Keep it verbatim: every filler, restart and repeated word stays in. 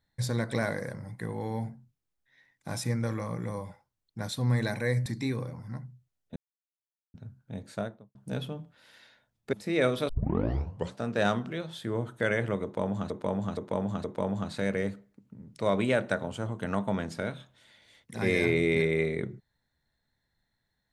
Esa es la clave, digamos, que vos haciendo lo, lo- la suma y la resta y tío, digamos, ¿no? Exacto. Eso. Pero sí, o sea, bastante amplio. Si vos querés, lo que podemos hacer, podemos hacer, podemos hacer, podemos hacer es, todavía te aconsejo que no comences. Ah, ya, ya. Eh,